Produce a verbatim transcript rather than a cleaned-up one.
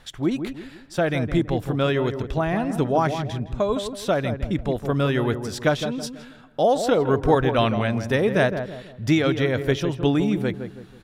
Next week, citing people familiar with the plans, the Washington Post, citing people familiar with discussions, also reported on Wednesday that D O J officials believe a